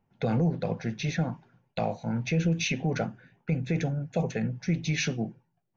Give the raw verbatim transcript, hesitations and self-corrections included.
短路导致机上导航接收器故障，并最终造成坠机事故。